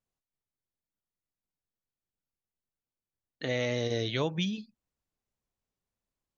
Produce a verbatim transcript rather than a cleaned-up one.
Eh, yo vi